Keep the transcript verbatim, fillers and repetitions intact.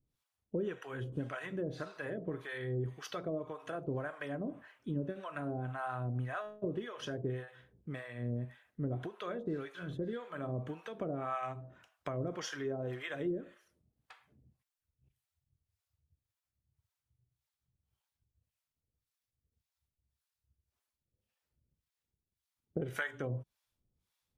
Oye, pues me parece interesante, ¿eh? Porque justo acabo contrato ahora en verano y no tengo nada, nada mirado, tío. O sea que me, me lo apunto, ¿eh? Si lo dices en serio, me lo apunto para, para una posibilidad de vivir ahí, ¿eh? Perfecto.